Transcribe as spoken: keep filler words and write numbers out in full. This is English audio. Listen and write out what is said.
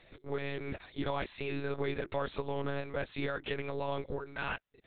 when, you know, I see the way that Barcelona and Messi are getting along or not